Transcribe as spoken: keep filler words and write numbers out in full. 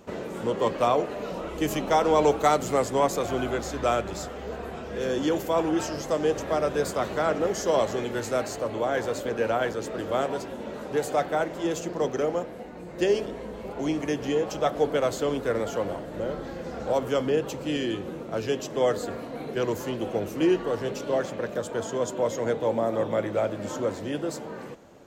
no total, que ficaram alocados nas nossas universidades. E eu falo isso justamente para destacar não só as universidades estaduais, as federais, as privadas, destacar que este programa tem o ingrediente da cooperação internacional, né? Obviamente que a gente torce pelo fim do conflito, a gente torce para que as pessoas possam retomar a normalidade de suas vidas,